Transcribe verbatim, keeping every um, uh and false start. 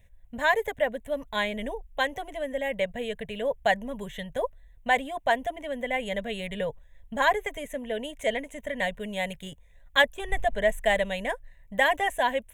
భారత ప్రభుత్వం ఆయనను పంతొమ్మిది వందల డబ్బై ఒకటిలో పద్మభూషణ్తో మరియు పంతొమ్మిది వందల ఎనభై ఏడులో భారతదేశంలోని చలనచిత్ర నైపుణ్యానికి అత్యున్నత పురస్కారమైన దాదాసాహెబ్